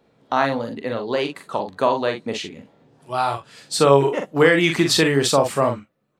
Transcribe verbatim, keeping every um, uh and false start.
island in a lake called Gull Lake, Michigan. Wow. So where do you consider yourself from?